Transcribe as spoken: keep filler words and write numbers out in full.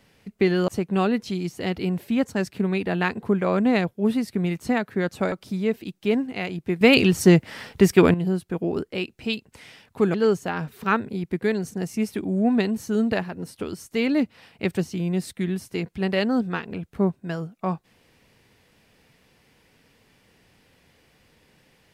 Billeder Technologies, at en fireogtres kilometer lang kolonne af russiske militærkøretøjer Kiev igen er i bevægelse, det skriver nyhedsbureauet A P. Kolonnen led sig frem i begyndelsen af sidste uge, men siden da har den stået stille. Efter sigende skyldes det blandt andet mangel på mad og